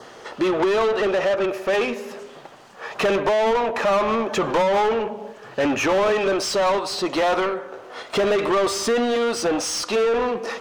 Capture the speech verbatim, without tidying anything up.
be willed into having faith? Can bone come to bone and join themselves together? Can they grow sinews and skin?